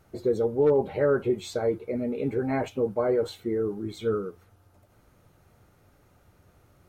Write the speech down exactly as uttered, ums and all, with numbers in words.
as a World Heritage Site and an International Biosphere Reserve.